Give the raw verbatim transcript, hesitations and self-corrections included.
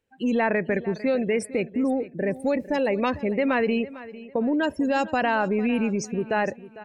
Y la repercusión de este club refuerza la imagen de Madrid como una ciudad para vivir y disfrutar,